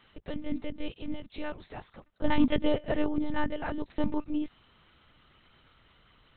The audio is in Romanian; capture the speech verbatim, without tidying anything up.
dependente de energia rusească. Înainte de reuniunea de la Luxemburg, Miss